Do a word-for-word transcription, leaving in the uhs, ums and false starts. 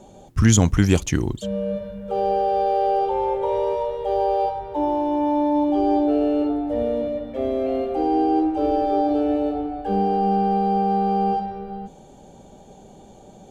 plus en plus virtuose.